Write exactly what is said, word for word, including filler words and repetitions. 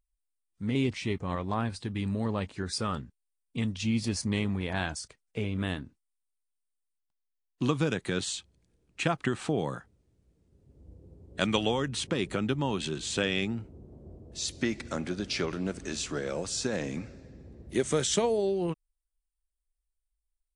May it shape our lives to be more like your Son. In Jesus' name we ask, Amen. Leviticus chapter four. And the Lord spake unto Moses, saying, Speak unto the children of Israel, saying, If a soul